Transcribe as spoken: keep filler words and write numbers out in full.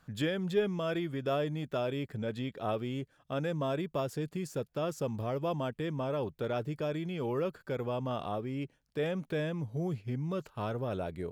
જેમ જેમ મારી વિદાયની તારીખ નજીક આવી અને મારી પાસેથી સત્તા સંભાળવા માટે મારા ઉત્તરાધિકારીની ઓળખ કરવામાં આવી તેમ તેમ હું હિંમત હારવા લાગ્યો.